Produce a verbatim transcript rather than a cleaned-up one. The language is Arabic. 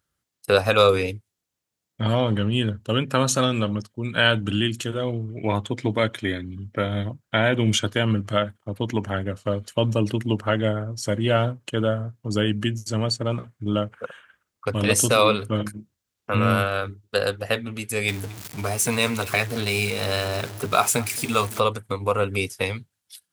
تبقى حلوة أوي يعني. اه جميلة. طب انت مثلا لما تكون قاعد بالليل كده و- وهتطلب اكل، يعني انت قاعد ومش هتعمل بقى، هتطلب حاجة، فتفضل تطلب حاجة سريعة كده زي البيتزا مثلا، ولا كنت ولا لسه تطلب؟ أقول مم. أنا ب- بحب البيتزا جدا. بحس إن هي من الحاجات اللي هي آه، بتبقى أحسن كتير لو اتطلبت من بره البيت، فاهم؟